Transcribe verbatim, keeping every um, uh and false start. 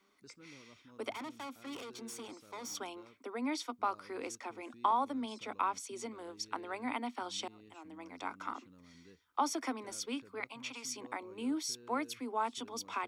With N F L free agency in full swing, the Ringers football crew is covering all the major off-season moves on the Ringer N F L show and on the ringer dot com. Also coming this week, we're introducing our new Sports Rewatchables podcast.